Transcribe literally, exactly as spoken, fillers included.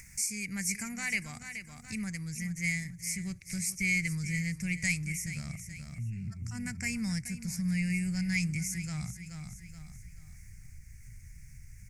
し、まあ、時間があれば今でも全然仕事としてでも全然撮りたいんですが、なかなか今はちょっとその余裕がないんですが、